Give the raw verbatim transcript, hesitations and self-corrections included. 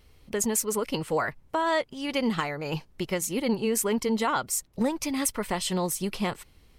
business was looking for. But you didn't hire me because you didn't use LinkedIn Jobs. LinkedIn has professionals you can't